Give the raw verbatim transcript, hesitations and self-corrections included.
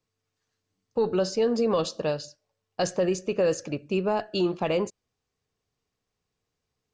Poblacions i mostres: estadística descriptiva i inferència.